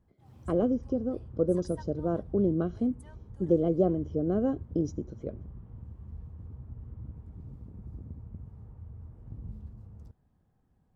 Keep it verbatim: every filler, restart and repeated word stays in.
Al lado izquierdo podemos observar una imagen de la ya mencionada institución.